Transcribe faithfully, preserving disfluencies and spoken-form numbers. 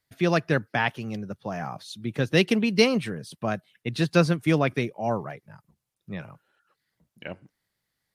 feel like they're backing into the playoffs because they can be dangerous, but it just doesn't feel like they are right now, you know? Yeah.